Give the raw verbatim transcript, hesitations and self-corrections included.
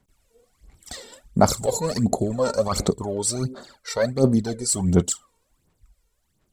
Nach Wochen im Koma erwacht Rose, scheinbar wieder gesundet.